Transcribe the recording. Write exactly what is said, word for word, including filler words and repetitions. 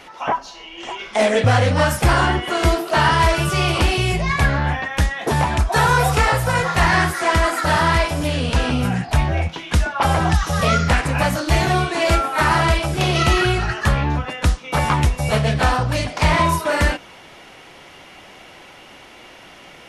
Everybody was kung fu fighting. Those cats went fast as lightning. In fact, it was a little bit frightening, but they fought with expert.